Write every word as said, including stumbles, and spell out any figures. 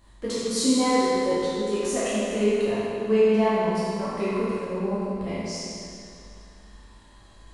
but it was soon evident that, with the exception of the ochre, the wearied animals did not go quicker than a walking pace.